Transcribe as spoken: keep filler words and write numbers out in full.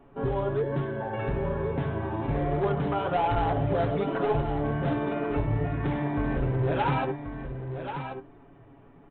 What might I have become? And I